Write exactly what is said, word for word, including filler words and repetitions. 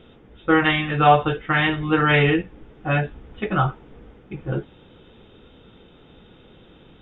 surname is also transliterated as Tikhonov because